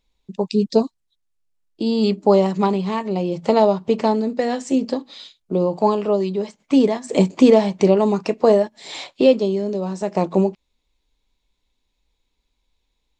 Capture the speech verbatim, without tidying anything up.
un poquito y puedas manejarla. Y esta la vas picando en pedacitos. Luego con el rodillo estiras, estiras, estiras lo más que puedas. Y allí es donde vas a sacar como